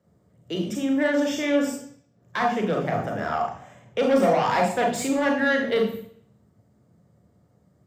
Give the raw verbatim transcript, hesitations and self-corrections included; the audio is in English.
eighteen pairs of shoes. I should go count them out. It was a lot. I spent two hundred